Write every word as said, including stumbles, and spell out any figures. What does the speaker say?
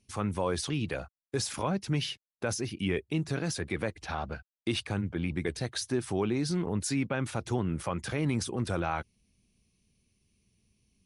von VoiceReader. Es freut mich, dass ich Ihr Interesse geweckt habe. Ich kann beliebige Texte vorlesen und sie beim Vertonen von Trainingsunterlagen